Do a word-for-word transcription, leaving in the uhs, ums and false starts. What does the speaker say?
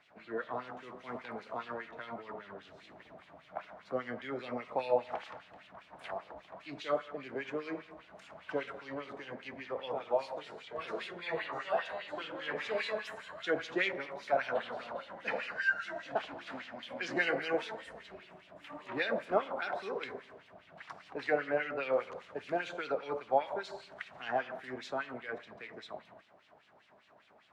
If you're honored to appoint them as honorary town board members. So what I'm going to do is I'm going to call uh, each up individually. Judge Polino is going to give you the oath of office. Judge Jacobs got to have is going to administer. Yeah, no, absolutely. Is going to administer the, administer the oath of office. I have it for you to sign. You guys can take this home.